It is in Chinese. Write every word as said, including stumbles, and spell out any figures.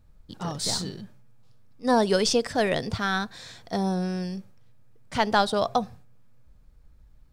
哦，是。那有一些客人他嗯看到说哦